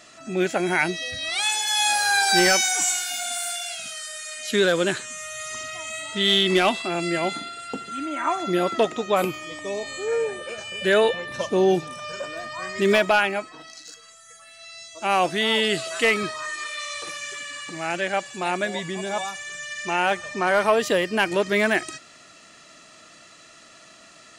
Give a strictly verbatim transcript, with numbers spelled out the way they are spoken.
มือสังหารนี่ครับชื่ออะไรวะเนี่ยพี่เหมียวอ่าเหมียวพี่เหมียวเหมียวตกทุกวันเดี๋ยวดูนี่แม่บ้านครับอ้าวพี่เก่งมาด้วยครับมาไม่มีบินนะครับมามาก็เขาเฉยหนักรถไปงั้นเนี่ย